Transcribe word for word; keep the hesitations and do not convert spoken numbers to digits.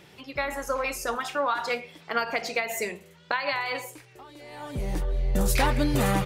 Thank you guys as always so much for watching, and I'll catch you guys soon. Bye guys! No stopping now.